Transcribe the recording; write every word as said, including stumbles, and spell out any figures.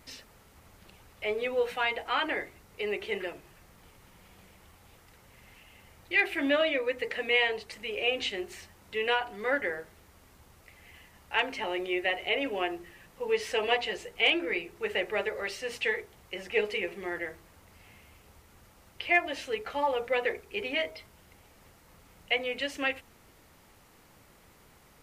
and you will find honor in the kingdom. You're familiar with the command to the ancients, do not murder. I'm telling you that anyone who is so much as angry with a brother or sister is guilty of murder. Carelessly call a brother idiot, and you just might